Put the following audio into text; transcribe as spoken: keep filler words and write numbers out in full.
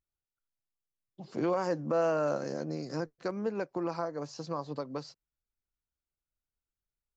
وفي واحد بقى يعني هكمل لك كل حاجة بس اسمع صوتك بس.